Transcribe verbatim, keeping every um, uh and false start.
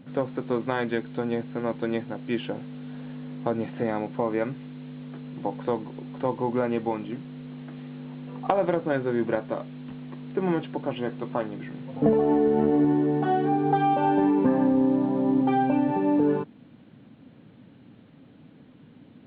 Kto chce, to znajdzie, kto nie chce, no to niech napisze. A nie chce, ja mu powiem, bo kto, kto Google nie błądzi. Ale wracając do vibrata, w tym momencie pokażę, jak to fajnie brzmi.